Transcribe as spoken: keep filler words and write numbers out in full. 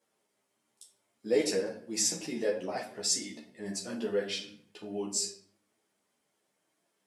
Later, we simply let life proceed in its own direction towards